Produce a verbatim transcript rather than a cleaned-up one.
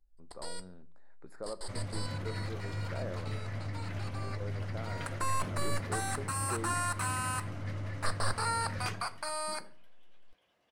Então, por isso que ela pediu pra eu revistar ela. Eu pensei